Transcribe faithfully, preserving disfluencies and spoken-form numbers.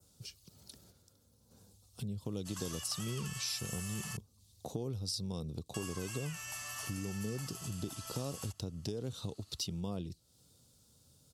אני יכול להגיד על עצמי שאני כל הזמן וכל רגע לומד בעיקר את הדרך האופטימלית